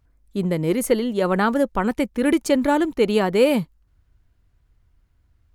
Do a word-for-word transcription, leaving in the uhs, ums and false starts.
இந்த நெரிசலில் எவனாவது பணத்தை திருடிச் சென்றாலும் தெரியாதே